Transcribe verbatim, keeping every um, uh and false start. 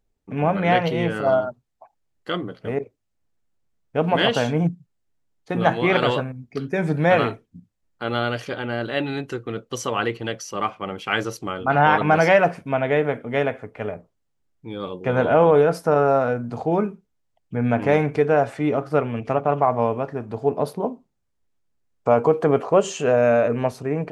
المهم يعني ايه ملاكي ف آه، كمل كمل. ايه ياب ما ماشي. تقاطعنيش. سيبني لا احكي ما لك انا عشان كلمتين في انا دماغي. انا انا خ... انا قلقان ان انت تكون اتصل عليك هناك الصراحه، فانا مش عايز اسمع ما انا الحوار ما انا جاي النص. لك ما انا جاي لك جاي لك في الكلام. يا كان الله. الاول يا اسطى الدخول من مم. مكان كده فيه اكتر من ثلاث اربع بوابات للدخول اصلا. فكنت بتخش آه، المصريين